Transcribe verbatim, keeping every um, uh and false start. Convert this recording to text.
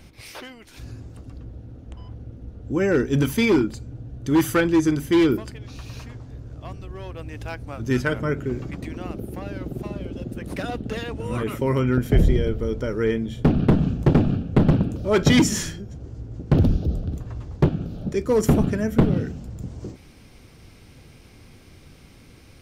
Food. Where? In the field? Do we have friendlies in the field? Fucking shoot on the road on the attack marker. The attack marker. We do not fire, fire. That's a goddamn order. Right, four hundred fifty at about that range. Oh jeez! They go fucking everywhere.